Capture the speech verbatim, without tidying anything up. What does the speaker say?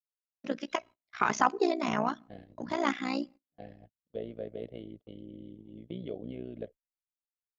Được cái cách họ sống như thế nào á, À, cũng khá là hay. à, vậy vậy vậy thì thì ví dụ như lịch